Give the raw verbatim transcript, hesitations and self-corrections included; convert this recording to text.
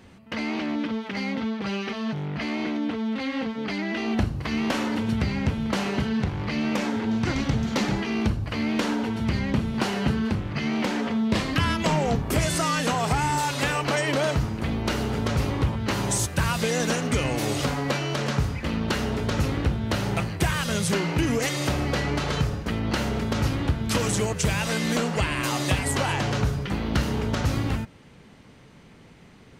You're driving me wild, that's right.